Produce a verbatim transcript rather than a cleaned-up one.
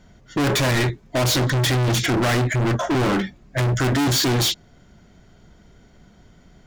Forte also continues to write and record, and produces